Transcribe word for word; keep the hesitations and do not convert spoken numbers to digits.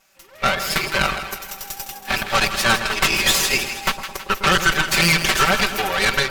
I see now. And what exactly do you see? The perfect tamed dragon boy and